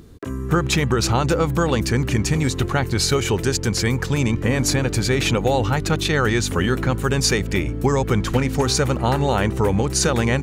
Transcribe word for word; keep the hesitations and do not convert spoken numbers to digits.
Herb Chambers Honda of Burlington continues to practice social distancing, cleaning, and sanitization of all high-touch areas for your comfort and safety. We're open twenty-four seven online for remote selling and